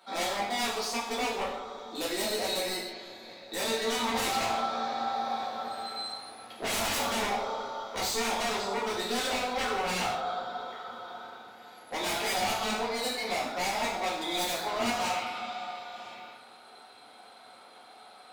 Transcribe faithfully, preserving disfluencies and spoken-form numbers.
الرمال بالصف الاول الذي يلي الذي يلي الامام رافع وحضروا والصلاه خالص الغرفه الرجال اولها وما كان اقرب الى الامام كان افضل من ان يكون رافع